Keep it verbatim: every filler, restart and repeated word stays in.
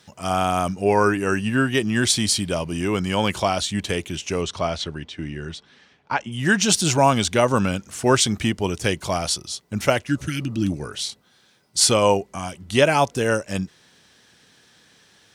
um, or, or you're getting your C C W and the only class you take is Joe's class every two years, I, you're just as wrong as government forcing people to take classes. In fact, you're probably worse. So uh, get out there and